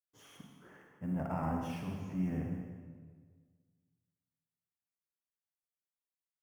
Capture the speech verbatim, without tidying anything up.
in the eyes show fear.